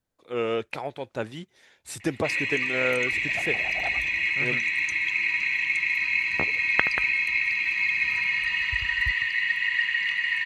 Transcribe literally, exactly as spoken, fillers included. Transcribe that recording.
heu, quarante ans de ta vie si tu aimes pas ce que tu aimes, heu, ce que tu fais. Mmh Hem mh.